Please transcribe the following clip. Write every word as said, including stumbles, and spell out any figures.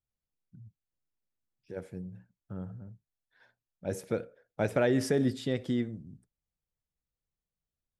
Já fez, né? Aham. Mas, pra- mas para isso ele tinha que